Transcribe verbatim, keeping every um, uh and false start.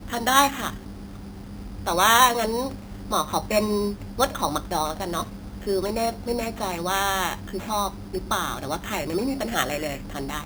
ทานได้ค่ะแต่ว่างั้นหมอขอเป็นงดของหมักดองกันเนาะคือไม่แน่ไม่แน่ใจว่าคือชอบหรือเปล่าแต่ว่าไข่มันไม่มีปัญหาอะไรเลยทานได้